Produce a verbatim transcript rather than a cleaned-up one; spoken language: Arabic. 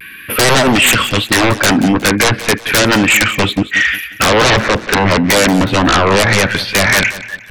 فعلا الشيخ حسني هو كان متجسد فعلا الشيخ حسني، او رأفت الهجان مثلا، او يحيى في الساحر.